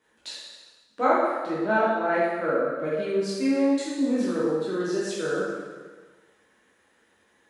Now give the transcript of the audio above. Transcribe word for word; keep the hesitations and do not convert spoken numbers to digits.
Buck did not like her, but he was feeling too miserable to resist her.